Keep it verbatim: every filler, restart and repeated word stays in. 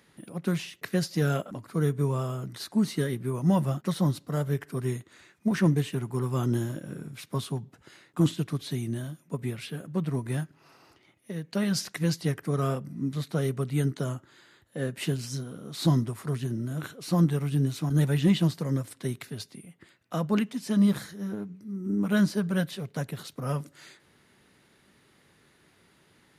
Otóż kwestia, o której była dyskusja i była mowa, to są sprawy, które muszą być regulowane w sposób konstytucyjny, po pierwsze. Po drugie, to jest kwestia, która zostaje podjęta przez sądów rodzinnych. Sądy rodzinne są najważniejszą stroną w tej kwestii. A politycy niech ręce brać od takich spraw.